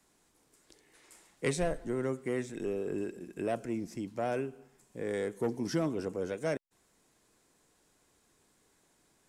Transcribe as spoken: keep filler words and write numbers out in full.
Esa yo creo que es la principal eh, conclusión que se puede sacar.